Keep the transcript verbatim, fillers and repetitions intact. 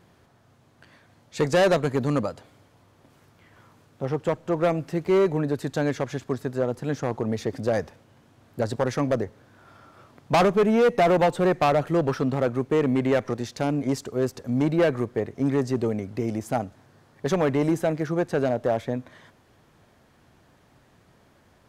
শেখ জায়েদ, আপনাকে ধন্যবাদ। দর্শক, চট্টগ্রাম থেকে ঘূর্ণিঝড় চিত্রাঙ্গের সবশেষ পরিস্থিতি জানাচ্ছিলেন সহকর্মী শেখ জায়েদ। যাচ্ছি পরে সংবাদে। বারো পেরিয়ে তেরো বছরে পা রাখল বসুন্ধরা গ্রুপের মিডিয়া প্রতিষ্ঠান ইস্ট ওয়েস্ট মিডিয়া গ্রুপের ইংরেজি দৈনিক ডেইলি সান। এ সময় ডেইলি সানকে শুভেচ্ছা জানাতে আসেন